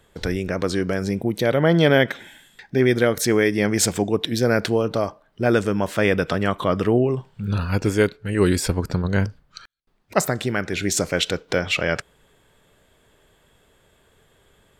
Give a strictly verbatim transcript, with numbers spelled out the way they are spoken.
hogy inkább az ő benzinkútjára menjenek. David reakciója egy ilyen visszafogott üzenet volt, a lelövöm a fejedet a nyakadról. Na, hát azért még jó, hogy visszafogta magát. Aztán kiment és visszafestette saját.